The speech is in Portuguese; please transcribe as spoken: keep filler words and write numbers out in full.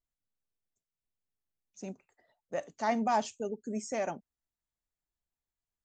Sim, porque cá em baixo, pelo que disseram,